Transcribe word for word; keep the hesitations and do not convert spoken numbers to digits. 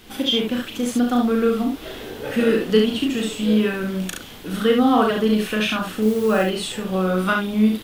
En fait, j'ai percuté ce matin en me levant que d'habitude je suis euh, vraiment à regarder les flash infos, à aller sur euh, vingt minutes